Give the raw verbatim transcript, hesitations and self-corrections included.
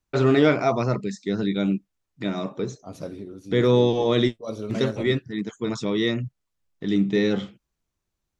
Barcelona iba a pasar, pues, que iba a salir gan- ganador, pues. A salir, sí, sí. Pero el Barcelona Inter ya fue salió. bien, el Inter fue demasiado bien. El Inter.